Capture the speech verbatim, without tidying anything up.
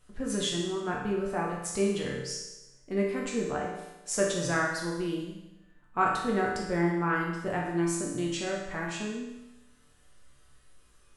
A position will not be without its dangers. In a country life, such as ours will be, ought we not to bear in mind the evanescent nature of passion?